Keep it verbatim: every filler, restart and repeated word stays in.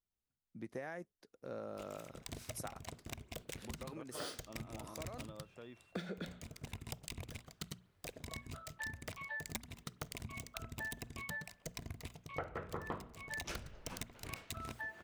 بتاعه آه سعد، رغم ان سعد انا مؤخرا انا شايف